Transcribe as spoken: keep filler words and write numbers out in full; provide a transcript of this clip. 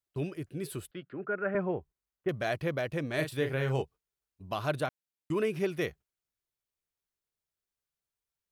तुम इतनी सुस्ती क्यों कर रहे हो कि बैठे बैठे मैच देख रहे हो? बाहर जाकर क्यों नहीं खेलते?